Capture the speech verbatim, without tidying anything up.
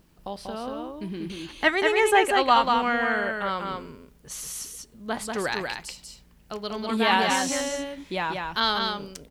also. also. Mm-hmm. Everything, Everything is like, is like a lot, a lot more um, um, s- less, less direct. direct. A little more yeah. backhanded. Yeah. yeah. Um,